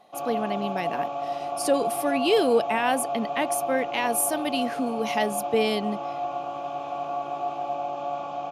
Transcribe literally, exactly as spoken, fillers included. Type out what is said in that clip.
Explain what I mean by that. So, for you, as an expert, as somebody who has been